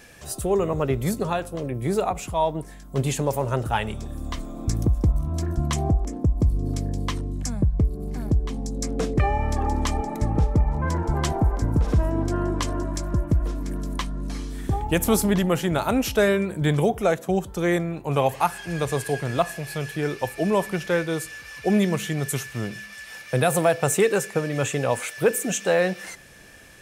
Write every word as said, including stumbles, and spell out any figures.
Pistole nochmal die Düsenhalterung und die Düse abschrauben und die schon mal von Hand reinigen. Jetzt müssen wir die Maschine anstellen, den Druck leicht hochdrehen und darauf achten, dass das Druckentlastungsventil auf Umlauf gestellt ist, um die Maschine zu spülen. Wenn das soweit passiert ist, können wir die Maschine auf Spritzen stellen.